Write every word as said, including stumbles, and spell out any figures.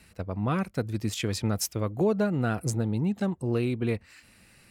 марта две тысячи восемнадцатого года на знаменитом лейбле